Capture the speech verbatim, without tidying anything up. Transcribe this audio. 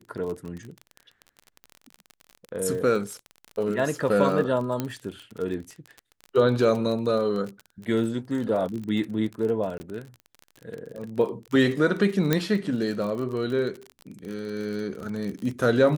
kravatın ucu. Ee, Süper. Abi, yani süper kafanda abi. canlanmıştır öyle bir tip. Şu an canlandı abi. Gözlüklüydü abi. Bıy- bıyıkları vardı. Ee, Ba- Bıyıkları peki ne şekildeydi abi? Böyle e, hani İtalyan